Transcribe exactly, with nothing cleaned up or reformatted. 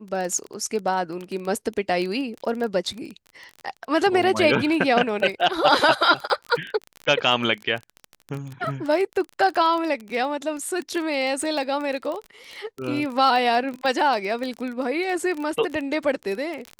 बस उसके बाद उनकी मस्त पिटाई हुई और मैं बच गई। अ, मतलब ओ मेरा माय चेक ही नहीं किया उन्होंने। का काम लग गया। भाई तुक्का काम लग गया, मतलब सच में ऐसे लगा मेरे को कि वाह यार मजा आ गया बिल्कुल। भाई ऐसे मस्त तो डंडे पड़ते थे।